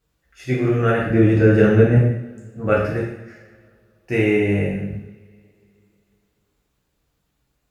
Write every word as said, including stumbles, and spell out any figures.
श्री गुरु नानक देव जी का जन्मदिन है, बर्थडे। तो